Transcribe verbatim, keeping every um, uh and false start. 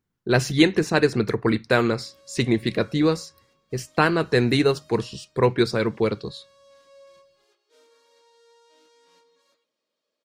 Las siguientes áreas metropolitanas significativas están atendidas por sus propios aeropuertos.